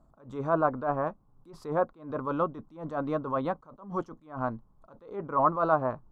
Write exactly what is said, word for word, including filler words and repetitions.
ਅਜਿਹਾ ਲੱਗਦਾ ਹੈ ਕਿ ਸਿਹਤ ਕੇਂਦਰ ਵੱਲੋਂ ਦਿੱਤੀਆਂ ਜਾਂਦੀਆਂ ਦਵਾਈਆਂ ਖਤਮ ਹੋ ਚੁੱਕੀਆਂ ਹਨ ਅਤੇ ਇਹ ਡਰਾਉਣ ਵਾਲਾ ਹੈ।